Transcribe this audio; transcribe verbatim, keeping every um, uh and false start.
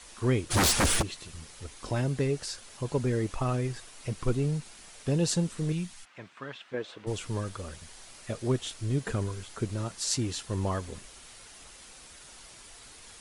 great feasting with clam bakes, huckleberry pies, and pudding, venison for meat, and fresh vegetables from our garden, at which newcomers could not cease from marveling.